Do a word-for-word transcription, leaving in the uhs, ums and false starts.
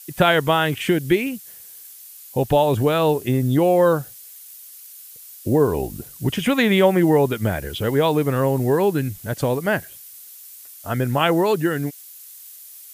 tire buying should be. Hope all is well in your world, which is really the only world that matters, right? We all live in our own world, and that's all that matters. I'm in my world, you're in